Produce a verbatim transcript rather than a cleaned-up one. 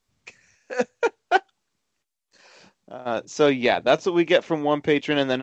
uh, so yeah, that's what we get from one patron, and then